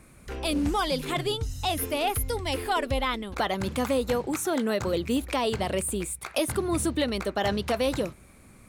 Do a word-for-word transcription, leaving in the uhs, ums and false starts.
En Mole El Jardín, este es tu mejor verano. Para mi cabello, uso el nuevo Elvive Caída Resist. Es como un suplemento para mi cabello.